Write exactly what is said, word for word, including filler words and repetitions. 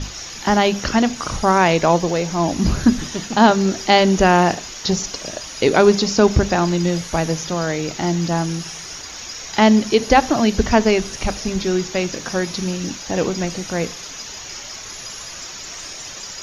and I kind of cried all the way home. um, and uh, just, it, I was just so profoundly moved by the story. And um, and it definitely, because I had kept seeing Julie's face, it occurred to me that it would make a great